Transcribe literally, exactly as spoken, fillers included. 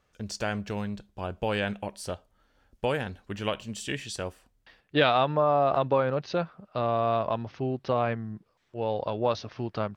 And today I'm joined by Bojan Otsa. Bojan, would you like to introduce yourself? Yeah, I'm uh, I'm Bojan Otsa. Uh, I'm a full-time, well, I was a full-time